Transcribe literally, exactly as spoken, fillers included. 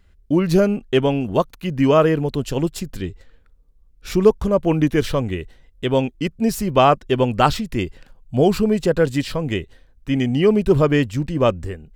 উলঝন এবং ওয়াক্ত কি দিওয়ারের মতো চলচ্চিত্রে সুলক্ষণা পণ্ডিতের সঙ্গে এবং ইতনি সি বাত এবং দাসীতে মৌসুমী চ্যাটার্জীর সঙ্গে তিনি নিয়মিতভাবে জুটি বাঁধতেন।